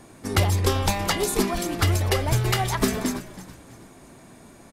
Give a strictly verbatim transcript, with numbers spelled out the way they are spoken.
ليسوا وحيدون ولكن الأقوى.